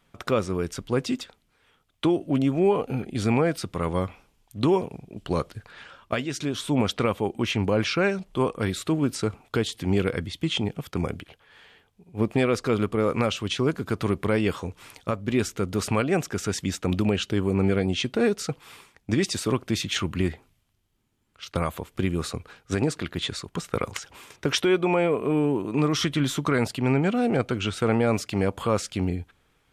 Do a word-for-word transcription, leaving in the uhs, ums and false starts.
отказывается платить, то у него изымаются права до уплаты. А если сумма штрафа очень большая, то арестовывается в качестве меры обеспечения автомобиль. Вот мне рассказывали про нашего человека, который проехал от Бреста до Смоленска со свистом, думая, что его номера не считаются, двести сорок тысяч рублей штрафов привез он за несколько часов, постарался. Так что, я думаю, нарушители с украинскими номерами, а также с армянскими, абхазскими,